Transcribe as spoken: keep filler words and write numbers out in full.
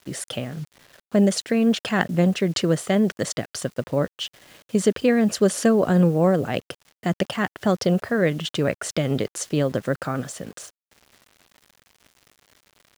ice can. When the strange cat ventured to ascend the steps of the porch, his appearance was so unwarlike that the cat felt encouraged to extend its field of reconnaissance.